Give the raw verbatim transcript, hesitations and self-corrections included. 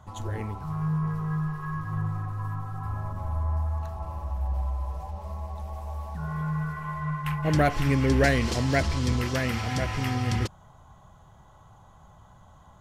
It's raining. I'm rapping in the rain. I'm rapping in the rain. I'm rapping in the